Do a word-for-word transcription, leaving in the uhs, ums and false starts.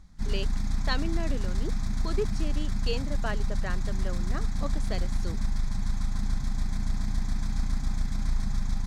Lake తమిళనాడులోని పుదుచ్చేరి కేంద్రపాలిత ప్రాంతంలో ఉన్న ఒక సరస్సు.